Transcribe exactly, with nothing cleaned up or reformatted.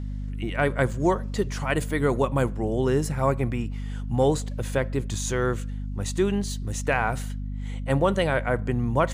I, I've worked to try to figure out what my role is, how I can be most effective to serve my students, my staff. And one thing I, I've been much